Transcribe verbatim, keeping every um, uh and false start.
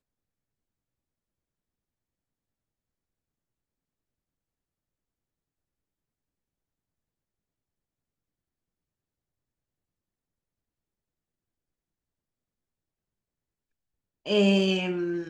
Em,